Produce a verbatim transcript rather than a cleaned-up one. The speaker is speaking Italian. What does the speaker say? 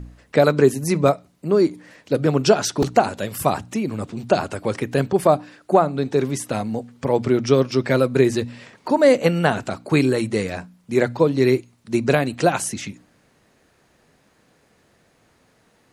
Calabrese, Ziba, noi l'abbiamo già ascoltata, infatti, in una puntata qualche tempo fa, quando intervistammo proprio Giorgio Calabrese. Come è nata quella idea di raccogliere dei brani classici